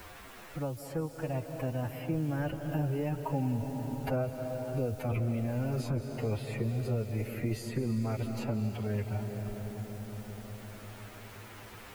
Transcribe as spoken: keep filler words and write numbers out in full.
però el seu caràcter efímer havia comportat determinades actuacions de difícil marxa enrere.